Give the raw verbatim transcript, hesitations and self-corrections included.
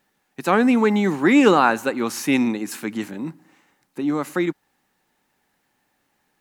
It's only when you realize that your sin is forgiven that you are free to